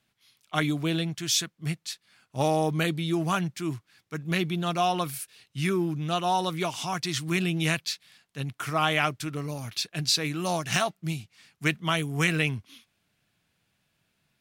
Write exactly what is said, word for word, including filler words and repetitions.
Are you willing to submit? Oh, maybe you want to, but maybe not all of you, not all of your heart is willing yet. Then cry out to the Lord and say, Lord, help me with my willing.